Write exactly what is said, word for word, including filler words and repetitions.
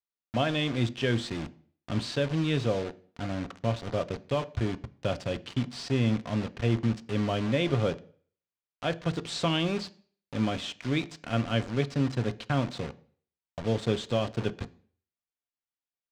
My name is Josie. I'm seven years old and I'm cross about the dog poop that I keep seeing on the pavement in my neighbourhood. I've put up signs in my street and I've written to the council. I've also started a petition